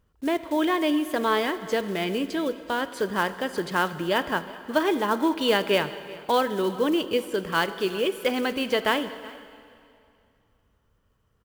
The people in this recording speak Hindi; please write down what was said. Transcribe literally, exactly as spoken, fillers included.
मैं फूला नहीं समाया जब मैंने जो उत्पाद सुधार का सुझाव दिया था वह लागू किया गया और लोगों ने इस सुधार के लिए सहमति जताई।